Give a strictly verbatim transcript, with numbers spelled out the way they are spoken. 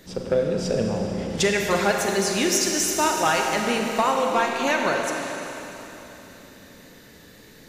Jennifer Hudson is used to the spotlight and being followed by cameras.